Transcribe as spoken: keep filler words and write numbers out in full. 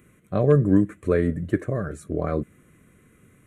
Our group played guitars while